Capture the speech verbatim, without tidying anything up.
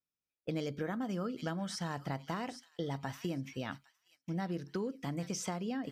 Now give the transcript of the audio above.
En el programa de hoy vamos a tratar la paciencia, una virtud tan necesaria y